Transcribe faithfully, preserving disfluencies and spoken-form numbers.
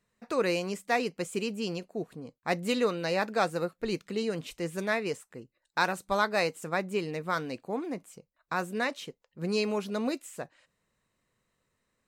которая не стоит посередине кухни, отделенной от газовых плит клеенчатой занавеской, а располагается в отдельной ванной комнате, а значит, в ней можно мыться